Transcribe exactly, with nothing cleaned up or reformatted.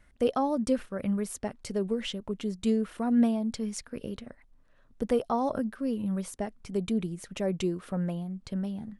They all differ in respect to the worship which is due from man to his Creator, but they all agree in respect to the duties which are due from man to man.